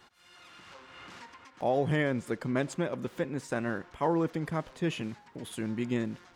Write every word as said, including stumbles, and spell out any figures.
All hands, the commencement of the fitness center powerlifting competition will soon begin.